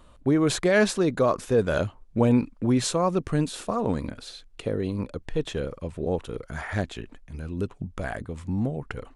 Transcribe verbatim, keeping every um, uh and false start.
We were scarcely got thither when we saw the prince following us, carrying a pitcher of water, a hatchet, and a little bag of mortar.